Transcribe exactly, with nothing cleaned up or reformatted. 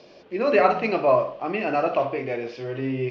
you know the other thing about I mean another topic that is really